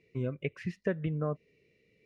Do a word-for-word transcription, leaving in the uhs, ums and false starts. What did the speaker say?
existed in North